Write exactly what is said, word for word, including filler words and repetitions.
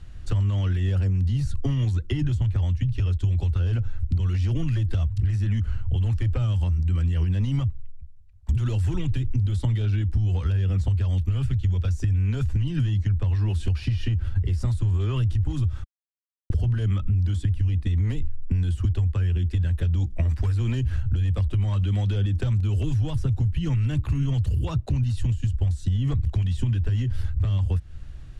Concernant les R M dix, onze et deux cent quarante-huit qui resteront quant à elles dans le giron de l'État. Les élus ont donc fait part de manière unanime de leur volonté de s'engager pour la R N cent quarante-neuf qui voit passer neuf mille véhicules par jour sur Chiché et Saint-Sauveur et qui pose problème de sécurité. Mais ne souhaitant pas hériter d'un cadeau empoisonné, le département a demandé à l'État de revoir sa copie en incluant trois conditions suspensives, conditions détaillées par